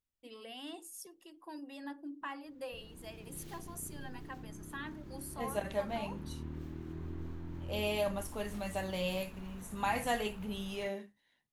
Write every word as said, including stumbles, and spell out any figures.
Silêncio que combina com palidez. É isso que eu associo na minha cabeça, sabe? O sol já não. Exatamente. É umas cores mais alegres, mais alegria.